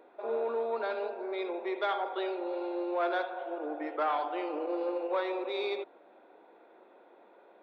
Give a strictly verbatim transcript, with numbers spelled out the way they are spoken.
يقولون نؤمن ببعض ونكفر ببعض ويريد